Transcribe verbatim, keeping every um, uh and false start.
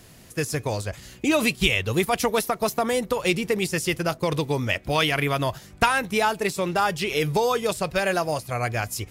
stesse cose. Io vi chiedo, vi faccio questo accostamento e ditemi se siete d'accordo con me. Poi arrivano tanti altri sondaggi e voglio sapere la vostra, ragazzi.